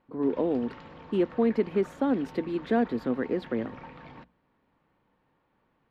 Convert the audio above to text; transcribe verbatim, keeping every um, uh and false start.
grew old, he appointed his sons to be judges over Israel.